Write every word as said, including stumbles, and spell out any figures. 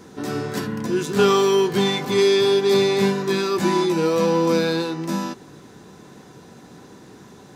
There's no beginning, there'll be no end.